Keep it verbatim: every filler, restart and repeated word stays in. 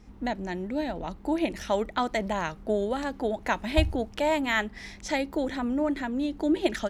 แบบนั้นด้วยเหรอวะกูเห็นเขาเอาแต่ด่ากูว่ากูกลับมาให้กูแก้งานใช้กูทำนู่นทำนี่กูไม่เห็นเขา